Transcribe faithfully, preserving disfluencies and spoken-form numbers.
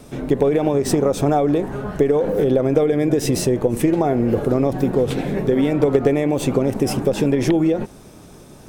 que podríamos decir razonable, pero eh, lamentablemente si se confirman los pronósticos de viento que tenemos y con esta situación de lluvia,